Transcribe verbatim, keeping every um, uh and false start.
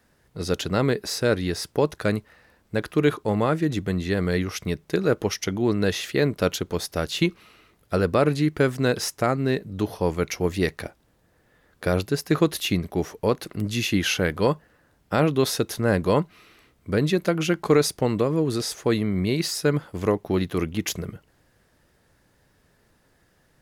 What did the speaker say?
Zaczynamy serię spotkań, na których omawiać będziemy już nie tyle poszczególne święta czy postaci, ale bardziej pewne stany duchowe człowieka. Każdy z tych odcinków od dzisiejszego aż do setnego będzie także korespondował ze swoim miejscem w roku liturgicznym.